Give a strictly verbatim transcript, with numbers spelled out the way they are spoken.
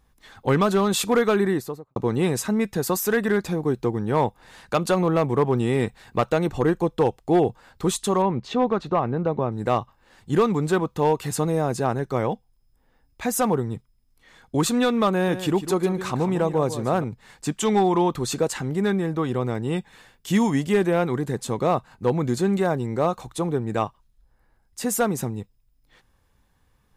얼마 전 시골에 갈 일이 있어서 가보니 산 밑에서 쓰레기를 태우고 있더군요. 깜짝 놀라 물어보니 마땅히 버릴 것도 없고 도시처럼 치워가지도 않는다고 합니다. 이런 문제부터 개선해야 하지 않을까요? 팔삼오육님. 오십 년 만에 네, 기록적인, 기록적인 가뭄이라고, 가뭄이라고 하지만, 하지만 집중호우로 도시가 잠기는 일도 일어나니 기후위기에 대한 우리 대처가 너무 늦은 게 아닌가 걱정됩니다. 칠삼이삼님.